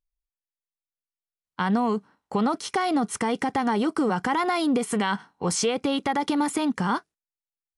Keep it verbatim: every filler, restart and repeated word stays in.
あの、この機械の使い方がよくわからないんですが、教えていただけませんか？